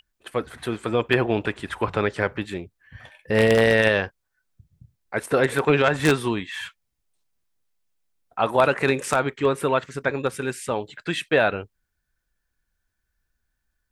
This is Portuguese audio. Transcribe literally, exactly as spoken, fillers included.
Deixa eu fa- deixa eu fazer uma pergunta aqui, te cortando aqui rapidinho. É, a gente tá a gente tá com o Jorge Jesus. Agora que a gente sabe que o Ancelotti vai ser técnico da seleção, o que que tu espera?